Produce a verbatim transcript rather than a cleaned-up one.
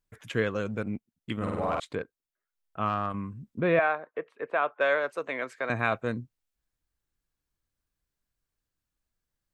the trailer than even watched it. Um, but yeah, it's it's out there. That's something that's gonna happen.